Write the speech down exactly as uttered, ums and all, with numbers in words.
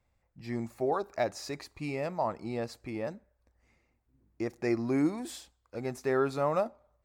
June fourth at six p.m. on E S P N. If they lose against Arizona,